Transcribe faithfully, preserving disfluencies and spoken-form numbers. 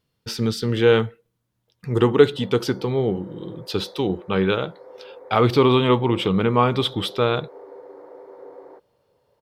si myslím, že kdo bude chtít, tak si tomu cestu najde. Já bych to rozhodně doporučil. Minimálně to zkuste.